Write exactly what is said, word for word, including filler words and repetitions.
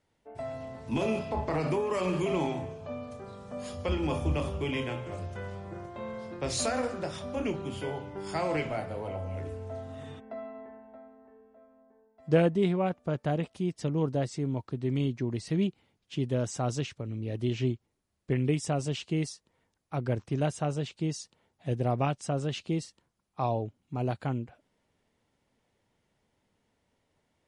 Mengpaparadorang guno palmakunakbalinakan. Pasar dah panukuso khawre bada walawali. د دې هیواد په تاریخ کې څلور داسې مقدمې جوړې شوي چې د سازش په نوم یادېږي. پنډۍ سازش کیس، اگرتلا سازش کیس، حیدرآباد سازش کیس او ملکنډ.